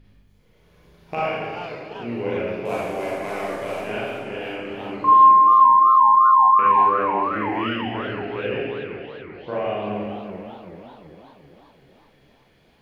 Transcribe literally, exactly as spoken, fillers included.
Hi, I'm with black and white power dot net, and I'm from U V from